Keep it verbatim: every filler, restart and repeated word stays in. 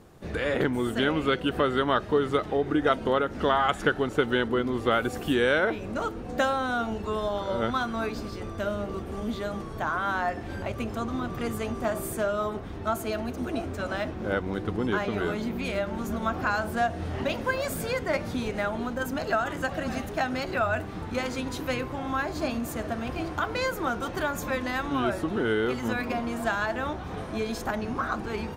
Demos, viemos aqui fazer uma coisa obrigatória, clássica quando você vem a Buenos Aires, que é... no tango! É. Uma noite de tango com um jantar, aí tem toda uma apresentação. Nossa, e é muito bonito, né? É muito bonito aí mesmo. Aí hoje viemos numa casa bem conhecida aqui, né? Uma das melhores, acredito que é a melhor. E a gente veio com uma agência também, que a, gente... a mesma, do Transfer, né, amor? Isso mesmo. Eles organizaram e a gente tá animado aí.